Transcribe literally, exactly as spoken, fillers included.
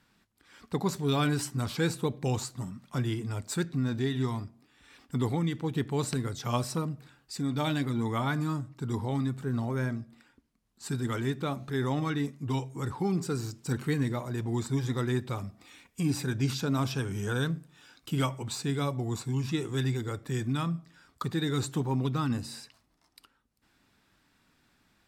Tako smo danes na šesto postno ali na cvetno nedeljo, na duhovni poti postnega časa, sinodalnega dogajanja te duhovne prenove svetega leta priromali do vrhunca cerkvenega ali bogoslužnega leta in središča naše vere, ki ga obsega bogoslužje velikega tedna, v katerega stopamo danes.